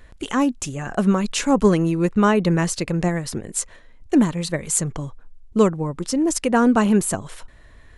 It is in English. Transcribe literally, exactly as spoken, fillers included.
The idea of my troubling you with my domestic embarrassments. The matter's very simple. Lord Warburton must get on by himself.